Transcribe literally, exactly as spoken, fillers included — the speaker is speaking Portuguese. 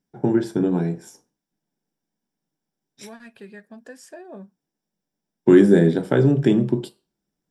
Tá conversando mais. Uai, o que que aconteceu? Pois é, já faz um tempo que